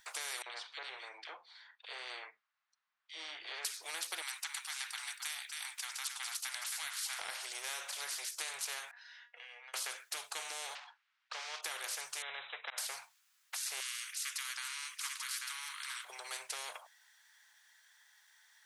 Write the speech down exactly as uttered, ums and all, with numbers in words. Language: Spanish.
de un experimento eh, y es un experimento que pues, le permite, entre otras cosas, tener fuerza, agilidad, resistencia. Eh, no sé, ¿tú cómo, cómo te habrías sentido en este caso si, si te hubieran propuesto en algún momento